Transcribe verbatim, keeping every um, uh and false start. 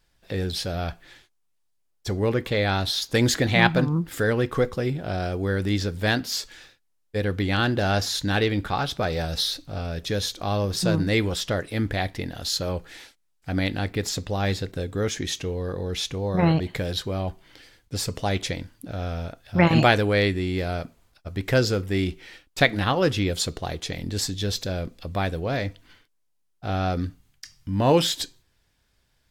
is uh, it's a world of chaos. Things can happen mm-hmm. fairly quickly uh, where these events that are beyond us, not even caused by us, uh, just all of a sudden mm-hmm. they will start impacting us. So I might not get supplies at the grocery store or store right. because, well, the supply chain. Uh, right. uh, and by the way, the uh, because of the technology of supply chain, this is just a, a by the way, um, most